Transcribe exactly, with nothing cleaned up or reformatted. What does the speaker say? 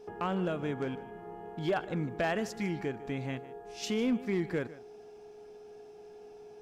अनलवेबल या embarrassed feel करते हैं, शेम फील करते हैं,